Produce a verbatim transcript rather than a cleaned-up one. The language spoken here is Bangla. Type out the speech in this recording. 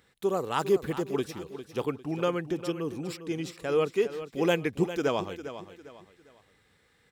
তোরা রাগে ফেটে পড়েছিল যখন টুর্নামেন্টের জন্য রুশ টেনিস খেলোয়াড়কে পোল্যান্ডে ঢুকতে দেওয়া হয়।